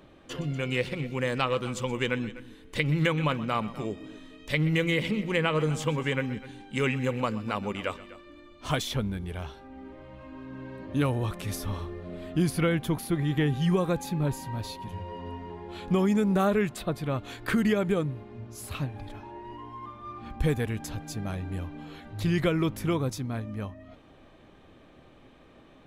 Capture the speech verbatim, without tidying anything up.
천명이 행군에 나가던 성읍에는 백명만 남고 백명이 행군에 나가던 성읍에는 열명만 남으리라 하셨느니라. 여호와께서 이스라엘 족속에게 이와 같이 말씀하시기를 너희는 나를 찾으라 그리하면 살리라. 베델을 찾지 말며 길갈로 들어가지 말며